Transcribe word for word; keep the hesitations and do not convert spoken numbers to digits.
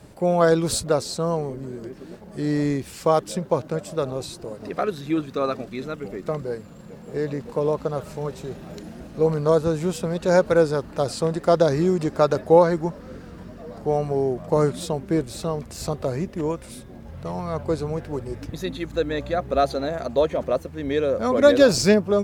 com a elucidação e, e fatos importantes da nossa história. Tem vários rios Vitória da Conquista, né, prefeito? Também. Ele coloca na fonte luminosa justamente a representação de cada rio, de cada córrego, como o córrego de São Pedro, São, Santa Rita e outros. Então é uma coisa muito bonita. Incentivo também aqui a praça, né? Adote uma praça, a primeira. É um grande exemplo.